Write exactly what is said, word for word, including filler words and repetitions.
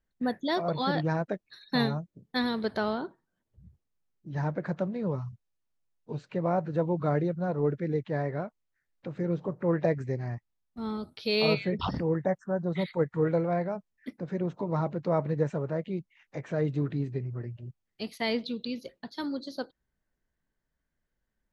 मतलब और फिर और। यहाँ तक, हाँ हाँ, हाँ हाँ, बताओ आप। यहाँ पे खत्म नहीं हुआ। उसके बाद जब वो गाड़ी अपना रोड पे लेके आएगा, तो फिर उसको टोल टैक्स देना है। ओके। और फिर टोल टैक्स के बाद जब उसमें पेट्रोल डलवाएगा, तो फिर उसको वहां पे तो आपने जैसा बताया कि एक्साइज ड्यूटीज देनी पड़ेगी। एक्साइज ड्यूटीज, अच्छा मुझे सब